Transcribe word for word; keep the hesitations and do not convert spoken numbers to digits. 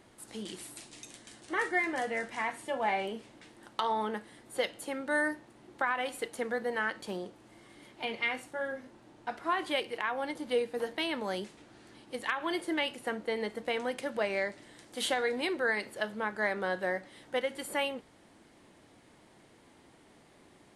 piece. My grandmother passed away on September, Friday, September the nineteenth. And as for a project that I wanted to do for the family, is I wanted to make something that the family could wear to show remembrance of my grandmother, but at the same